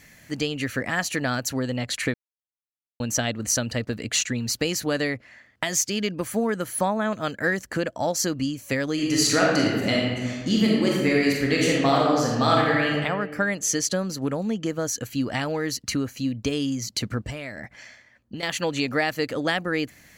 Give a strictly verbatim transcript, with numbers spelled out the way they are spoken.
The danger for astronauts were the next trip to coincide with some type of extreme space weather. As stated before, the fallout on Earth could also be fairly destructive, and even with various prediction models and monitoring, our current systems would only give us a few hours to a few days to prepare. National Geographic elaborates